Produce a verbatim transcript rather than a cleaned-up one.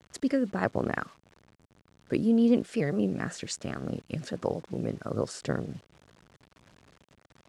Speak of the Bible now. But you needn't fear me, Master Stanley, answered the old woman a little sternly.